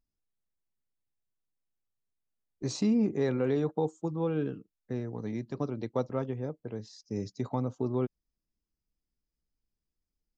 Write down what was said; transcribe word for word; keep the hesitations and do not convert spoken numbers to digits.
Eh, Sí, en realidad yo juego fútbol, eh, bueno, yo tengo treinta y cuatro años ya, pero este, estoy jugando fútbol